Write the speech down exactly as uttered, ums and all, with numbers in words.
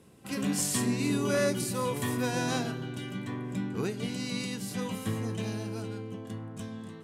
Can see waves so fair, waves so fair.